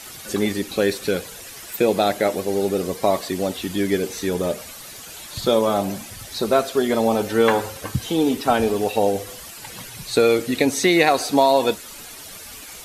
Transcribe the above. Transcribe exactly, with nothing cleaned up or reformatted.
It's an easy place to fill back up with a little bit of epoxy once you do get it sealed up. So, um, so that's where you're going to want to drill a teeny tiny little hole. So you can see how small of a